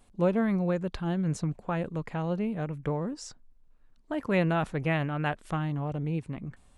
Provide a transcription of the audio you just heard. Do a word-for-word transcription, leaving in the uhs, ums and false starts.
loitering away the time in some quiet locality out of doors. Likely enough, again, on that fine autumn evening.